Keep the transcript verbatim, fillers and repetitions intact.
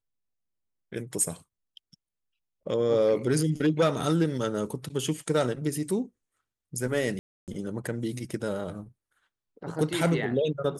انت صح. آه اوكي. بريزون بريك بقى يا معلم، انا كنت بشوف كده على ام بي سي اتنين زمان، يعني لما كان بيجي كده. كنت خطيف حابب والله يعني. ان انا